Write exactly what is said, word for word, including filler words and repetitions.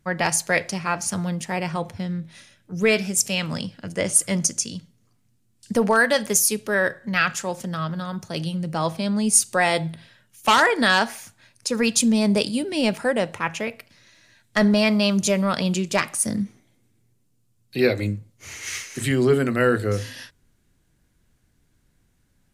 more desperate to have someone try to help him rid his family of this entity. The word of the supernatural phenomenon plaguing the Bell family spread far enough to reach a man that you may have heard of, Patrick, a man named General Andrew Jackson. Yeah, I mean, if you live in America,